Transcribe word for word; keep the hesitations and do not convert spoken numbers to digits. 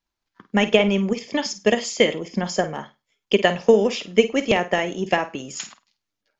Mae gennym wythnos brysur wythnos yma, gyda'n holl ddigwyddiadau i fabis.